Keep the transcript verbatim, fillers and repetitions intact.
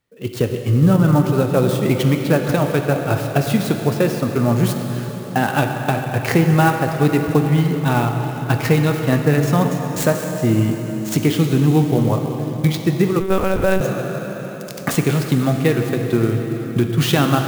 et qu'il y avait énormément de choses à faire dessus et que je m'éclaterais en fait à, à, à suivre ce process simplement, juste à, à, à, à créer une marque, à trouver des produits, à, à créer une offre qui est intéressante. Ça, c'est, c'est quelque chose de nouveau pour moi. Vu que j'étais développeur à la base, c'est quelque chose qui me manquait, le fait de, de toucher un marché